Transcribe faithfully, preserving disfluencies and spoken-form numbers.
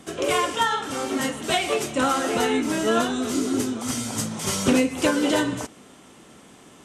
Nice baby doll playing with love. You make them jump.